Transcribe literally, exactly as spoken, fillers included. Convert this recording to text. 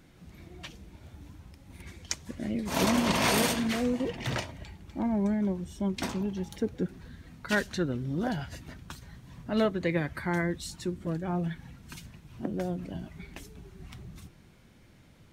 It. I'm ran over something, so we just took the cart to the left. I love that they got cards two for a dollar. I love that.